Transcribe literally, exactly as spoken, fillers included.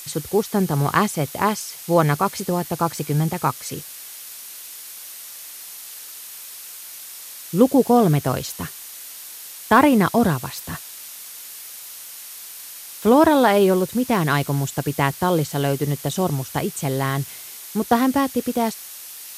Kustantamo Asset S vuonna kaksituhattakaksikymmentäkaksi. Luku kolmetoista. Tarina oravasta. Floralla ei ollut mitään aikomusta pitää tallissa löytynyttä sormusta itsellään, mutta hän päätti pitää